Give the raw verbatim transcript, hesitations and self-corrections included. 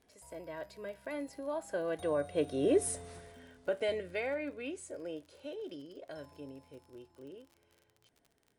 to send out to my friends who also adore piggies. But then very recently, Katie of Guinea Pig Weekly